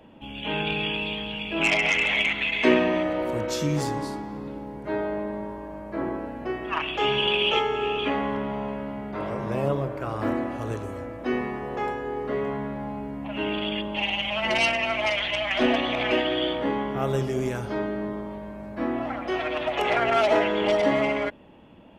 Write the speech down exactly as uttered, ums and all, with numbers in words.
For Jesus. The Lamb of God. Hallelujah. Hallelujah.